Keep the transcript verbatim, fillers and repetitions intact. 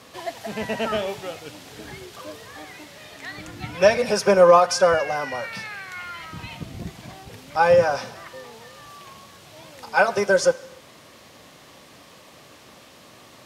Oh, brother. Megan has been a rock star at Landmark. I, uh, I don't think there's a